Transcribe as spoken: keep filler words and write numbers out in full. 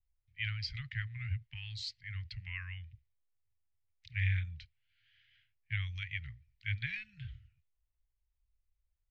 you know, I said, okay, I'm going to hit balls, you know, tomorrow and, you know, I'll let you know. And then